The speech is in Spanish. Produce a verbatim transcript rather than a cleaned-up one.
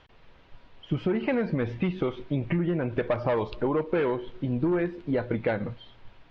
Sus orígenes mestizos incluyen antepasados europeos, hindúes y africanos.